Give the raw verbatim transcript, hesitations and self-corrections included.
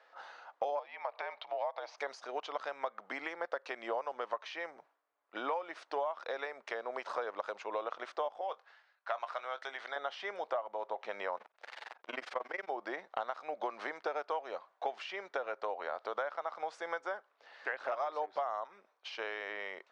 או האם אתם תמורת ההסכם שכירות שלכם מגבילים את הקניון או מבקשים לא לפתוח, אלא אם כן הוא מתחייב לכם שהוא לא הולך לפתוח עוד. כמה חנויות ללבני נשים מותר באותו קניון. לפעמים, אודי, אנחנו גונבים טריטוריה, כובשים טריטוריה. אתה יודע איך אנחנו עושים את זה? קרה לא פעם ש...